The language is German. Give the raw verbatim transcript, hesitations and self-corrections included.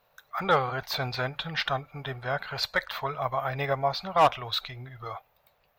Andere Rezensenten standen dem Werk respektvoll, aber einigermaßen ratlos gegenüber.